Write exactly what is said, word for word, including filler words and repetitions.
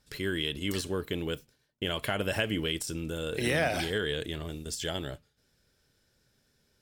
period. He was working with, you know, kind of the heavyweights in the, yeah. in the area, you know, in this genre.